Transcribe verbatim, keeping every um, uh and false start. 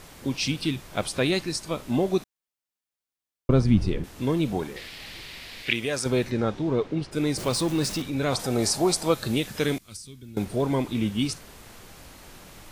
учитель, обстоятельства могут развитие, но не более. Привязывает ли натура умственные способности и нравственные свойства к некоторым особенным формам или действиям?